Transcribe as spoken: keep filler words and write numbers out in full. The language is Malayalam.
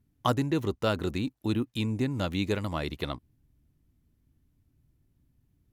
അതിന്റെ വൃത്താകൃതി ഒരു ഇന്ത്യൻ നവീകരണമായിരിക്കണം.